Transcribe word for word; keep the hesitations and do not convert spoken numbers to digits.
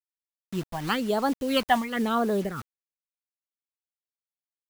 இப்பெல்லாம் எவன் தூய தமிழ்ல நாவல் எழுதுறான்?